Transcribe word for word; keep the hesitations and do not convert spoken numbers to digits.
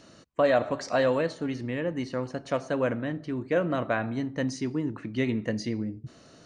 Firefox iOS ur yezmir ara ad yesɛu taččart tawurmant i ugar n ṛebɛemya n tansiwin deg ufeggag n tansiwin.